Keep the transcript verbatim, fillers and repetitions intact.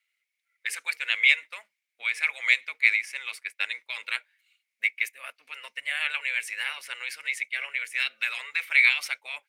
Ese cuestionamiento o ese argumento que dicen los que están en contra de que este vato pues no tenía la universidad, o sea, no hizo ni siquiera la universidad, ¿de dónde fregado sacó